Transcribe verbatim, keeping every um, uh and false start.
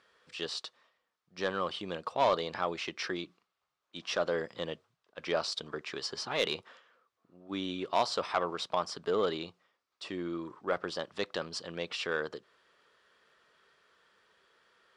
just general human equality and how we should treat each other in a, a just and virtuous society, we also have a responsibility to represent victims and make sure that